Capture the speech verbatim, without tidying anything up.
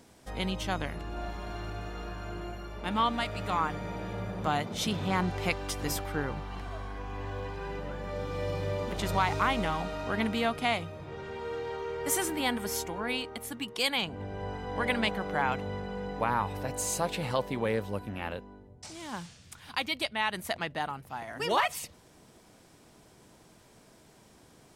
in each other. My mom might be gone, but she handpicked this crew. Which is why I know we're going to be okay. This isn't the end of a story, it's the beginning. We're going to make her proud. Wow, that's such a healthy way of looking at it. Yeah. I did get mad and set my bed on fire. Wait, what? what?